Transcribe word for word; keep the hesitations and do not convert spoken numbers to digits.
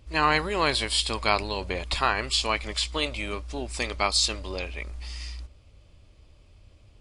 Now, I realize I've still got a little bit of time, so I can explain to you a little thing about symbol editing.